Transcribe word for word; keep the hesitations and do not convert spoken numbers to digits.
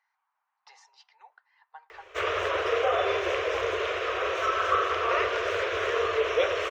Das ist nicht genug. Man kann